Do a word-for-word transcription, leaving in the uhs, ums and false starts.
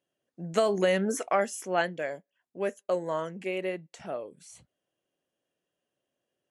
The limbs are slender, with elongated toes.